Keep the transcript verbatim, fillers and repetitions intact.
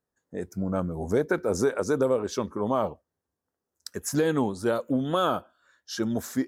תמונה מעוותת, אז זה, אז זה דבר ראשון, כלומר, אצלנו זה האומה שמופיע,